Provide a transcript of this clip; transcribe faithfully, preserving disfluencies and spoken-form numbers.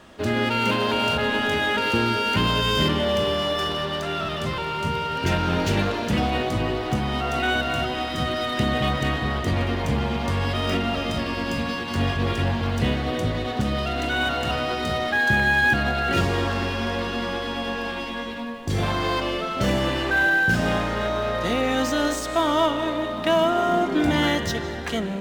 There's a spark of magic in